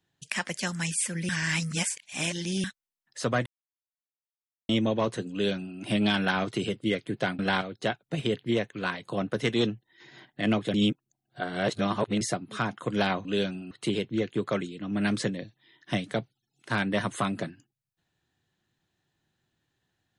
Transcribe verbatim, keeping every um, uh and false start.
ข้าพเจ้าไมซูลี yes Ellie สบายนี้มาเว้าถึงเรื่องแรงงานลาวที่เฮ็ดเวียกอยู่ต่างลาวจะไปเฮ็ดเวียกหลายก่อนประเทศอื่นและนอกจากนี้เอ่อเนาะเฮามีสัมภาษณ์คนลาวเรื่องที่เฮ็ดเวียกอยู่เกาหลีเนาะมานำเสนอให้กับท่านได้รับฟังกัน